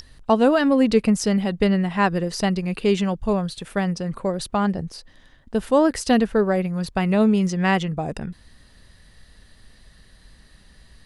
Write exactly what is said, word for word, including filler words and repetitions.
Although Emily Dickinson had been in the habit of sending occasional poems to friends and correspondents, the full extent of her writing was by no means imagined by them.